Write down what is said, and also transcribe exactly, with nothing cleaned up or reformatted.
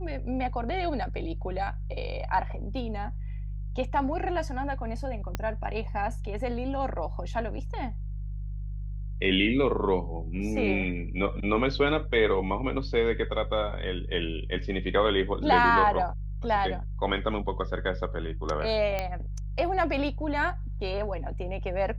me, me acordé de una película eh, argentina que está muy relacionada con eso de encontrar parejas, que es El Hilo Rojo. ¿Ya lo viste? El Hilo Rojo. Sí. Mm, no, no me suena, pero más o menos sé de qué trata el, el, el significado del, hijo, del Hilo Claro, Rojo. Así que claro. coméntame un poco acerca de esa película, a ver. Eh, es una película que, bueno, tiene que ver